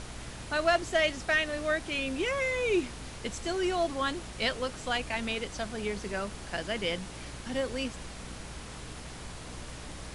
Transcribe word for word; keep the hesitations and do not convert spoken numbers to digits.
My website is finally working. Yay! It's still the old one. It looks like I made it several years ago, because I did. But at least